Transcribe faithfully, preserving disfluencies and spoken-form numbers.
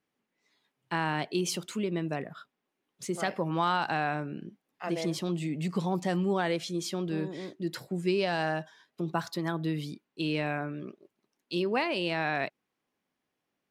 euh, et surtout les mêmes valeurs. C'est ouais. ça pour moi, euh, définition du, du grand amour, la définition de, mmh. de trouver euh, ton partenaire de vie. Et, euh, et ouais, et, euh,